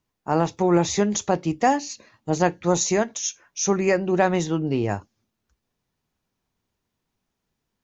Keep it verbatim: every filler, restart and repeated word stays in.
A les poblacions petites, les actuacions solien durar més d'un dia.